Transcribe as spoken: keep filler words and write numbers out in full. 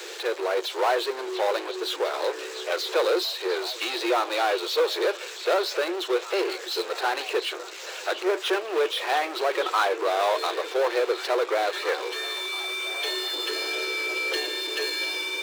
Headlights rising and falling with the swell, as Phyllis, his easy-on-the-eyes associate, does things with eggs in the tiny kitchen, a kitchen which hangs like an eyebrow on the forehead of Telegraph Hill.